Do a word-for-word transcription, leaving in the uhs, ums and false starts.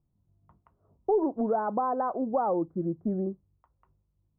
Urukpuru agbaala ugwu a okirikiri.